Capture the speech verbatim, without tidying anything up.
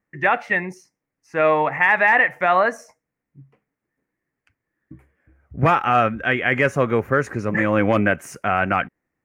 introductions. So have at it, fellas. Well, um, I, I guess I'll go first because I'm the only one that's uh, not